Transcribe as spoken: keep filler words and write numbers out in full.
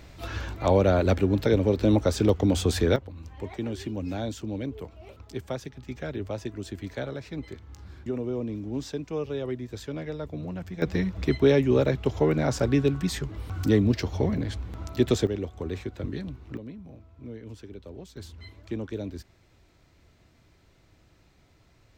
Ahora, la pregunta que nosotros tenemos que hacerlo como sociedad, ¿por qué no hicimos nada en su momento? Es fácil criticar, es fácil crucificar a la gente. Yo no veo ningún centro de rehabilitación acá en la comuna, fíjate, que pueda ayudar a estos jóvenes a salir del vicio. Y hay muchos jóvenes. Y esto se ve en los colegios también, lo mismo. No es un secreto a voces que no quieran decir.